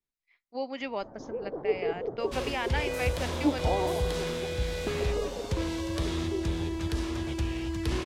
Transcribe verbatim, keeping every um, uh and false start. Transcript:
वो मुझे बहुत पसंद लगता है यार, तो कभी आना, इनवाइट करती हूँ मैं तुमको।